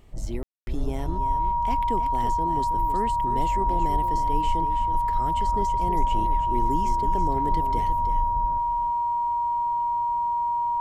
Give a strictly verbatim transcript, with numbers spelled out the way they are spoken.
zero p m, ectoplasm was the first measurable manifestation of consciousness energy released at the moment of death.